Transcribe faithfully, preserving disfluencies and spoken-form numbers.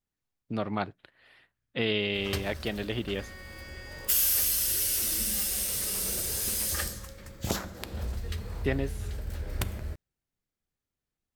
normal. Eh, ¿a quién elegirías? Tienes